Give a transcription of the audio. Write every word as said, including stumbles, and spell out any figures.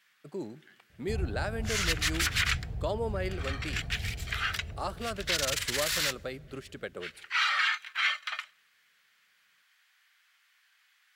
కు మీరు లావెండర్ మరియు కామోమైల్ వంటి ఆహ్లాదకర సువాసనలపై దృష్టి పెట్టవచ్చు.